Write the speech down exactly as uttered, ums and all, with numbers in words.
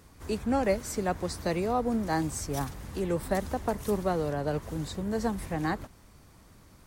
Ignore si la posterior abundància i l'oferta pertorbadora del consum desenfrenat